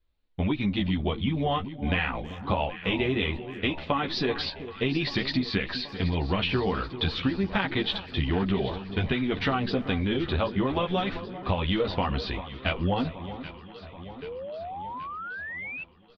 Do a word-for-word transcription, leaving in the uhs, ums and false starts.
When we can give you what you want now, call eight eight eight, eight five six, eight zero six six and we'll rush your order, discreetly packaged, to your door. Been thinking of trying something new to help your love life? Call U S Pharmacy at one